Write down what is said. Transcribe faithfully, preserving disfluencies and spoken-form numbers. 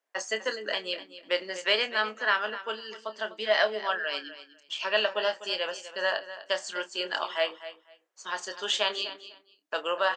حسيت ال يعني بالنسبة لي إن أنا ممكن أعمله كل فترة كبيرة أوي مرّة، يعني مش الحاجة اللي آكلها كتير، بس كده كسر روتين أو حاجة، بس ما حسيتوش يعني تجربة